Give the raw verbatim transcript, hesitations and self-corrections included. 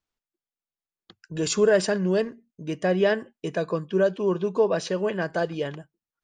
Gezurra esan nuen Getarian eta konturatu orduko bazegoen atarian.